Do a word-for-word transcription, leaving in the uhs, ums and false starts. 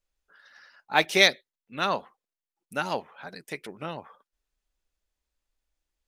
I can't. No. No. How did it take the no?